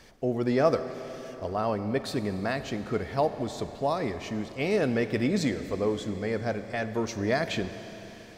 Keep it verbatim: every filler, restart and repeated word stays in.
over the other. Allowing mixing and matching could help with supply issues and make it easier for those who may have had an adverse reaction